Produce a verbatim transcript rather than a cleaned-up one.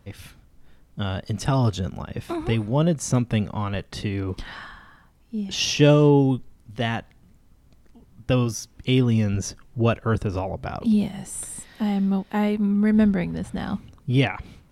life, uh, Intelligent Life. Uh-huh. They wanted something on it to yeah. show that those aliens what Earth is all about. Yes, I'm I'm remembering this now. Yeah,